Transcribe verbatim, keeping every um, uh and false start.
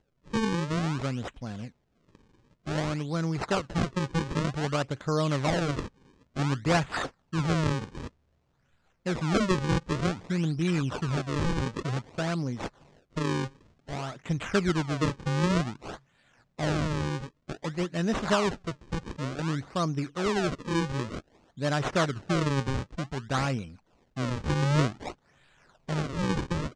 human beings on this planet. And when we start talking, for example, about the coronavirus and the deaths, even as members represent human beings who have lives, who have families, who uh, contributed to their communities. And, and this is always, I mean, from the earliest ages that I started hearing about people dying in the news. And